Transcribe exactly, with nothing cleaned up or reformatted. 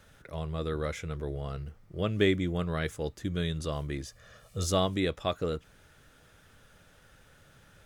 on Mother Russia number one. One baby, one rifle, two million zombies. A zombie apocalypse.